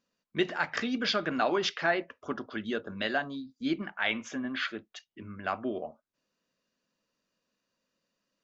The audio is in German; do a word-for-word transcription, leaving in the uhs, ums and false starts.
Mit akribischer Genauigkeit protokollierte Melanie jeden einzelnen Schritt im Labor.